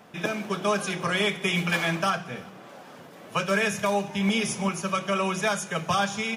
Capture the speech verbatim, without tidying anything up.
Dăm cu toții proiecte implementate. Vă doresc ca optimismul să vă călăuzească pașii